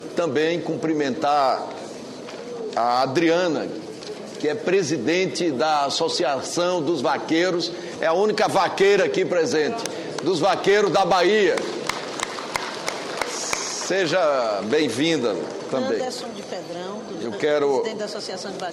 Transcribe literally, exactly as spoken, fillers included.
Também cumprimentar a Adriana, que é presidente da Associação dos Vaqueiros, é a única vaqueira aqui presente, dos vaqueiros da Bahia. Seja bem-vinda também. Anderson de Pedrão, Eu quero... presidente da Associação de Vaqueiros.